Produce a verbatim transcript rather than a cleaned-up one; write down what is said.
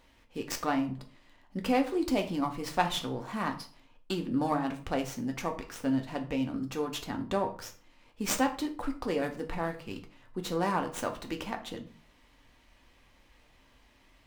he exclaimed, and carefully taking off his fashionable hat, even more out of place in the tropics than it had been on the Georgetown docks, he slapped it quickly over the parakeet, which allowed itself to be captured.